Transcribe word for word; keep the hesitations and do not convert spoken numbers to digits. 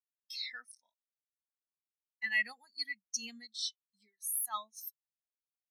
careful. And I don't want you to damage yourself